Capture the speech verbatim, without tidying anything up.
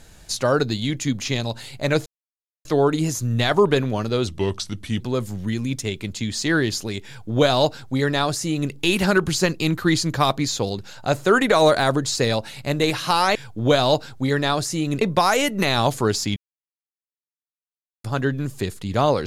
started the YouTube channel, and Authority has never been one of those books that people have really taken too seriously. Well, we are now seeing an eight hundred percent increase in copies sold, a thirty dollars average sale, and a high, well, we are now seeing a buy it now for a C D one hundred fifty dollars.